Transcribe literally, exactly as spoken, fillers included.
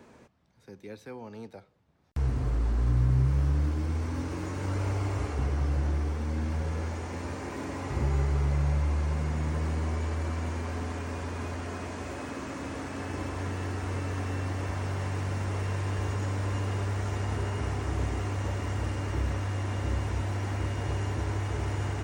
Setearse bonita.